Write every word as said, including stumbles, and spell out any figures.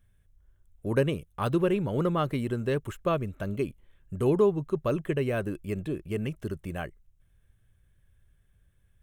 உடனே அதுவரை மௌனமாக இருந்த புஷ்பாவின் தங்கை டோடோவுக்கு பல் கிடையாது என்று என்னைத் திருத்தினாள்.